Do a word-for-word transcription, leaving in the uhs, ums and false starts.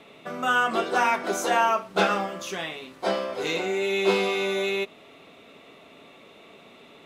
Mama like a southbound train. Hey.